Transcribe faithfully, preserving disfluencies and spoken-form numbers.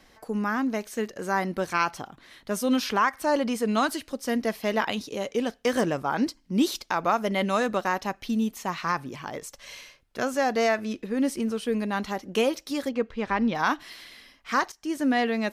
Koman wechselt seinen Berater. Das ist so eine Schlagzeile, die ist in neunzig Prozent der Fälle eigentlich eher irre- irrelevant. Nicht aber, wenn der neue Berater Pini Zahavi heißt. Das ist ja der, wie Hoeneß ihn so schön genannt hat, geldgierige Piranha. Hat diese Meldung jetzt